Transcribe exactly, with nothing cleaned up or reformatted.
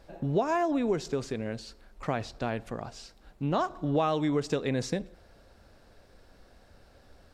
While we were still sinners, Christ died for us. Not while we were still innocent,